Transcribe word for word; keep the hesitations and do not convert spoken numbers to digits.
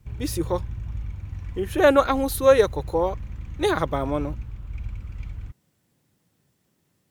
bi si hɔ. Nhwiren no ahosuo yɛ kɔkɔɔ ne ahabammono.